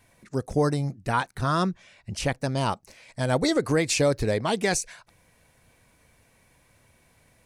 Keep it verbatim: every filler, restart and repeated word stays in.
recording dot com and check them out. And uh, we have a great show today. My guest...